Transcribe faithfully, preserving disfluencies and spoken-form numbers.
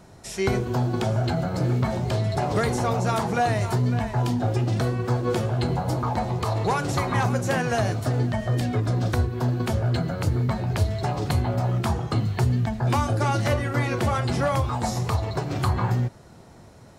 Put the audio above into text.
Feel great songs I play. One thing me have to tell them. Man called Eddie Real on drums.